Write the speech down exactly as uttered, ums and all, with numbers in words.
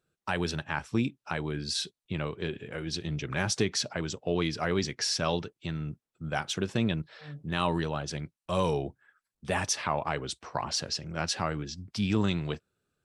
I was an athlete. I was, you know, I was in gymnastics. I was always, I always excelled in that sort of thing. And mm. now realizing, oh, that's how I was processing. That's how I was dealing with